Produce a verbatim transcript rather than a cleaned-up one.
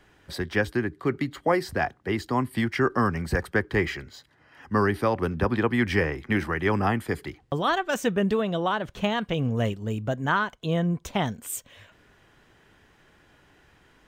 suggested it could be twice that based on future earnings expectations. Murray Feldman, W W J, News Radio nine fifty. A lot of us have been doing a lot of camping lately, but not in tents.